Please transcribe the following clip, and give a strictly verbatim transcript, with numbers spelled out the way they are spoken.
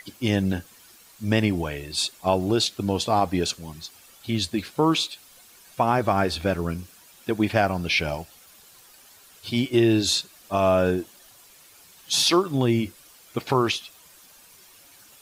in many ways. I'll list the most obvious ones. He's the first Five Eyes veteran that we've had on the show. He is uh, certainly the first